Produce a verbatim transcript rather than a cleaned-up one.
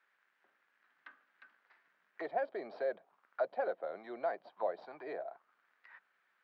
It has been said, a telephone unites voice and ear.